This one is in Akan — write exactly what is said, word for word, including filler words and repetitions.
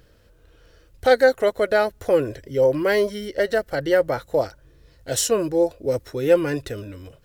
Paga Crocodile Pond yɛ ɔman yi agyapadeɛ baako a ɛsombo wɔ apueyɛ mantam no mu.